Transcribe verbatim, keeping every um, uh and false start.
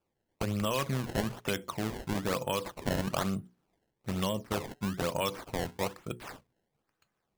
Im Norden grenzt der Coeswilder Ortskern an, im Nordwesten der Ortsbau Botwitz.